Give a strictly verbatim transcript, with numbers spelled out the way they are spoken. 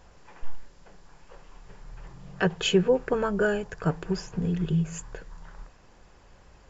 от чего помогает капустный лист?